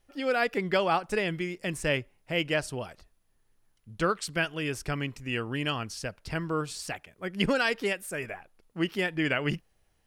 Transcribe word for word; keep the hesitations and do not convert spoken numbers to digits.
You and I can go out today and be and say, hey, guess what? Dierks Bentley is coming to the arena on September second. Like, you and I can't say that. We can't do that. We